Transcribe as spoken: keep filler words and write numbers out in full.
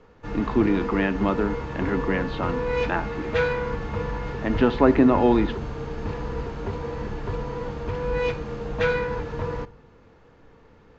including a grandmother and her grandson, Matthew. And just like in the Ollies,